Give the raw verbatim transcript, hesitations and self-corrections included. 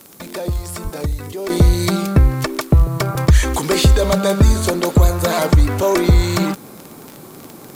Kumbe shida matatizo ndo kwanza havipoi.